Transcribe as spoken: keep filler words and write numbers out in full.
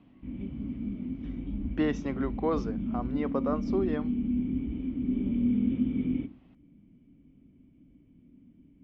Песня глюкозы, а мне потанцуем.